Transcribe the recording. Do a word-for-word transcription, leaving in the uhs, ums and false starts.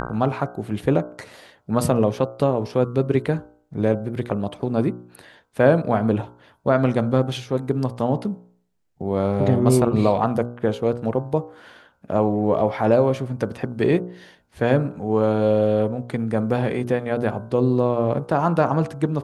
وملحك وفلفلك، ومثلا لو شطة أو شوية بابريكا اللي هي البابريكا المطحونة دي، فاهم، واعملها. واعمل جنبها يا باشا شوية جبنة طماطم، ومثلا جميل. لو عندك شوية مربى او او حلاوه، شوف انت بتحب ايه، فاهم. وممكن جنبها ايه تاني يا دي عبد الله؟ انت عندك عملت الجبنه